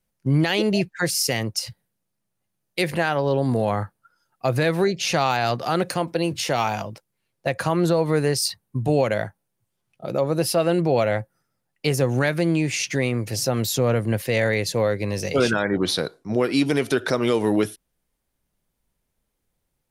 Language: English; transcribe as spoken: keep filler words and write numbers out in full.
ninety percent, if not a little more, of every child, unaccompanied child that comes over this border, over the southern border, is a revenue stream for some sort of nefarious organization. More than ninety percent. More, even if they're coming over with